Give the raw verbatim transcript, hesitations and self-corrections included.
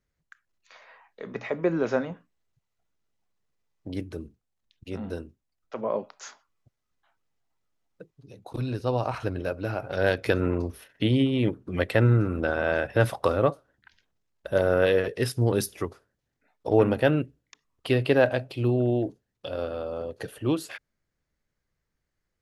بتحب اللازانيا؟ جدا مم. جدا. طبق أوض. كل طبقة أحلى من اللي قبلها. آه كان في مكان آه هنا في القاهرة، آه اسمه استرو. هو مم. المكان كده كده أكله آه كفلوس